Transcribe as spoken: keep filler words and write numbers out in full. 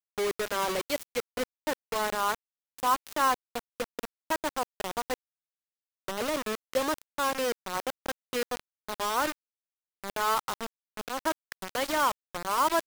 भोजनालयस्य पृष्ठद्वारा साक्षात् पृष्ठतः प्रवहति। जलनिर्गमस्थाने पादप्रक्षेपः कृतवान्। तदा अहं पुनः घटया परावर्तितवान्।